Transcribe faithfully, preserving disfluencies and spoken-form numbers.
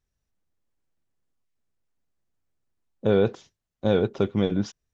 Evet. Evet, takım elbise.